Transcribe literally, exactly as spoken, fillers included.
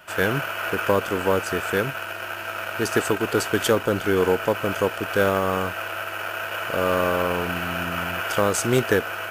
F M, pe patru wați F M. Este făcută special pentru Europa, pentru a putea uh, transmite